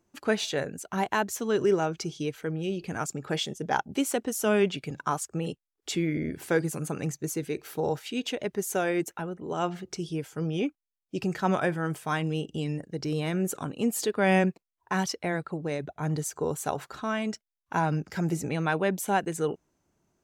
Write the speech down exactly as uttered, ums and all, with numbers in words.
questions. I absolutely love to hear from you. You can ask me questions about this episode. You can ask me to focus on something specific for future episodes. I would love to hear from you. You can come over and find me in the D Ms on Instagram at ericawebb underscore selfkind. Um, come visit me on my website. There's a little